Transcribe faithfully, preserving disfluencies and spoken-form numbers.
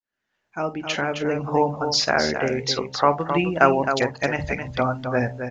I'll be traveling home on Saturday, so probably I won't get anything done then.